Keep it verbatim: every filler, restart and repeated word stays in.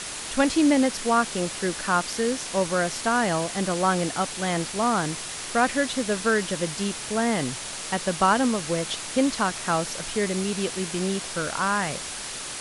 Twenty minutes walking through copses, over a stile, and along an upland lawn brought her to the verge of a deep glen, at the bottom of which Hintock House appeared immediately beneath her eye.